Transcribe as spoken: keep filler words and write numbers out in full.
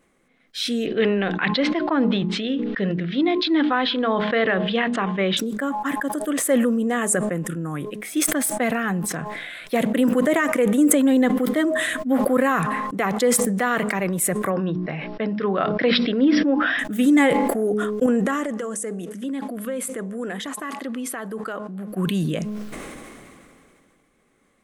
Și în aceste condiții, când vine cineva și ne oferă viața veșnică, parcă totul se luminează pentru noi. Există speranță. Iar prin puterea credinței noi ne putem bucura de acest dar care ni se promite. Pentru că creștinismul vine cu un dar deosebit, vine cu veste bună și asta ar trebui să aducă bucurie.